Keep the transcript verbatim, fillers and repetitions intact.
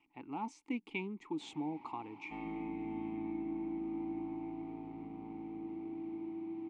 At last they came to a small cottage.